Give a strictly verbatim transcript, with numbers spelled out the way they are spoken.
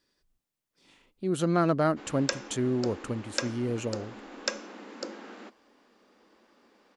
He was a man about twenty-two or twenty-three years old.